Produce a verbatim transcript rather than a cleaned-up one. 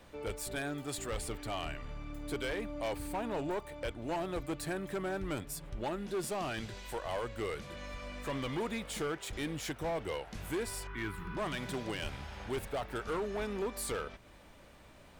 that stand the stress of time. Today, a final look at one of the Ten Commandments, one designed for our good. From the Moody Church in Chicago, this is Running to Win with Doctor Erwin Lutzer.